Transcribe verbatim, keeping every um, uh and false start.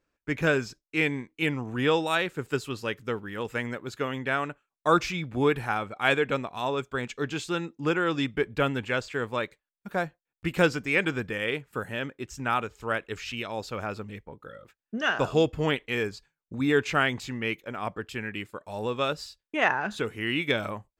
Because in in real life, if this was like the real thing that was going down, Archie would have either done the olive branch or just literally done the gesture of like, okay. Because at the end of the day, for him, it's not a threat if she also has a maple grove. No. The whole point is we are trying to make an opportunity for all of us. Yeah. So here you go.